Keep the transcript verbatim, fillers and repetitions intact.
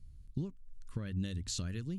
"Look," cried Ned excitedly.